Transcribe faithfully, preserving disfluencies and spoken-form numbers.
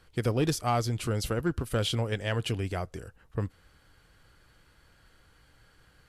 Get the latest odds and trends for every professional and amateur league out there. From